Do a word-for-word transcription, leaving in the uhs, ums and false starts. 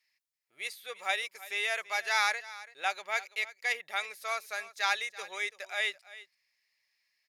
विश्व भरिक शेयर बाजार लगभग एकहि ढंग सँ संचालित होइत अछि।